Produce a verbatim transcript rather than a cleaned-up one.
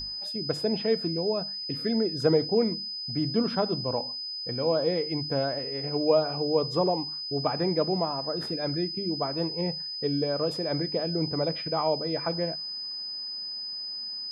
نفسي، بس انا شايف اللي هو الفيلم زي ما يكون بيديله شهاده براءه، اللي هو ايه انت إيه هو هو اتظلم، وبعدين جابوه مع الرئيس الامريكي، وبعدين ايه الرئيس الامريكي قال له انت مالكش دعوه باي حاجه.